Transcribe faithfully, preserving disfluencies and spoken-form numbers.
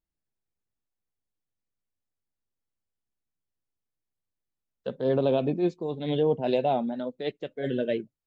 चपेड़ लगा दी थी उसको, उसने मुझे उठा लिया था, मैंने उसको एक चपेड़ लगाई।